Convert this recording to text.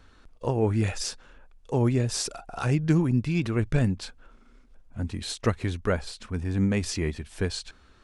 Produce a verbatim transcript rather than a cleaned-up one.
Oh, yes, oh, yes, I do indeed repent." And he struck his breast with his emaciated fist.